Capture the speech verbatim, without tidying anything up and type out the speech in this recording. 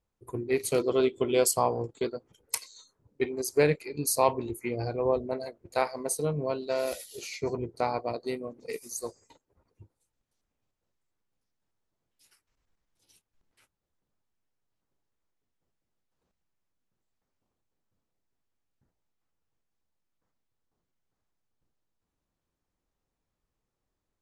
كلية صيدلة دي كلية صعبة وكده. بالنسبة لك ايه الصعب اللي فيها؟ هل هو المنهج بتاعها مثلا، ولا الشغل بتاعها بعدين، ولا ايه بالظبط؟